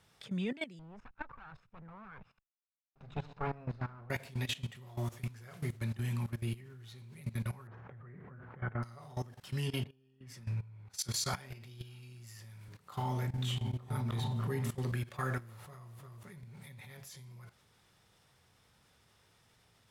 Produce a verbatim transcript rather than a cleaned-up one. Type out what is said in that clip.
communities across the North. It just brings uh, recognition to all the things that we've been doing over the years in, in the North. The great work at uh, all the communities and societies and college. I'm just grateful to be part of, of, of enhancing what